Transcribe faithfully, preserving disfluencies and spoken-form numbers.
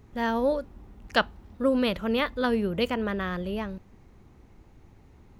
แล้วกับรูมเมทคนเนี้ยเราอยู่ด้วยกันมานานหรือยัง